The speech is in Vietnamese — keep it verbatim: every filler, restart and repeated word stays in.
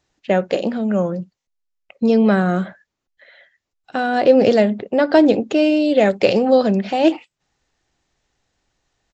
rào cản hơn rồi. Nhưng mà, ờ, em nghĩ là nó có những cái rào cản vô hình khác.